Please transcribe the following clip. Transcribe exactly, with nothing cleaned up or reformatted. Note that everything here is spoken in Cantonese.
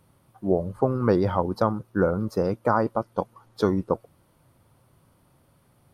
黃蜂尾後針，兩者皆不毒，最毒